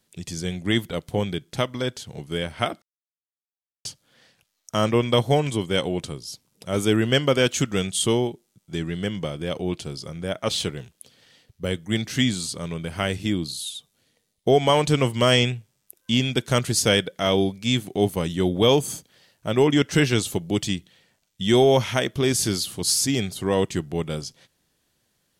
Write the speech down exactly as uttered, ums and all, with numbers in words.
It is engraved upon the tablet of their heart and on the horns of their altars. As they remember their children, so they remember their altars and their asherim, by green trees and on the high hills. O mountain of mine, in the countryside I will give over your wealth and all your treasures for booty, your high places for sin throughout your borders.